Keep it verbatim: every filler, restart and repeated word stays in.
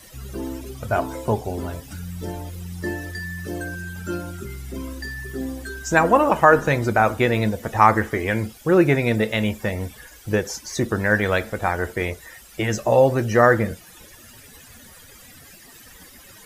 about focal length. So now one of the hard things about getting into photography, and really getting into anything that's super nerdy like photography, is all the jargon.